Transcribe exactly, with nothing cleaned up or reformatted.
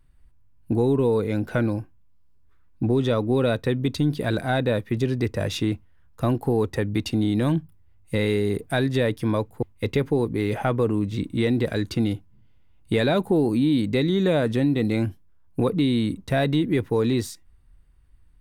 Gowrowo en Kano, bo jagora tabbitinki al'ada fijirde tashe, kanko tabbitini non e aljaaki makko e tefoɓe habaruuji yande altine. Yalako yi dalila jonde nden waɗi taadiɓe police